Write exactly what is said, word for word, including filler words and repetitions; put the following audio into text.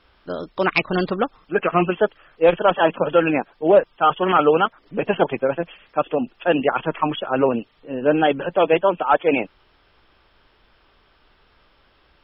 قناع يكونن تبلو لك خم فلسط إيرترا ساعة تحضرني هو تاسون علونا بتسب كده بس كفتم فندي عشرة خمسة علوني لأن يبحثوا بيتهم تعاكينين